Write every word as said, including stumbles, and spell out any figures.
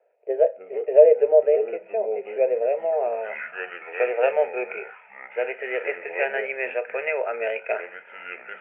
J'allais te demander une question et tu allais vraiment, euh, tu allais vraiment bugger. J'allais te dire, est-ce que c'est un animé japonais ou américain?